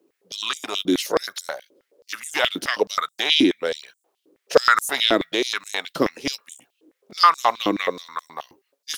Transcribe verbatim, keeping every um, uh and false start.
the leader of this franchise. If you got to talk about a dead man, trying to figure out a dead man to come help you, no, no, no, no, no, no, no. It's